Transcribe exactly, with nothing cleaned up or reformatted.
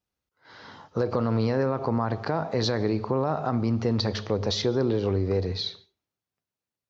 L'economia de la comarca és agrícola amb intensa explotació de les oliveres.